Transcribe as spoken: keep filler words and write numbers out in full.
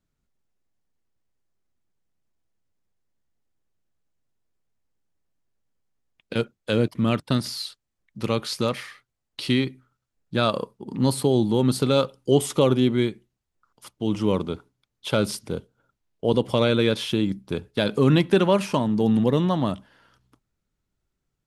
E- evet, Mertens, Draxler ki ya nasıl oldu o? Mesela Oscar diye bir futbolcu vardı Chelsea'de. O da parayla gerçi şeye gitti. Yani örnekleri var şu anda on numaranın ama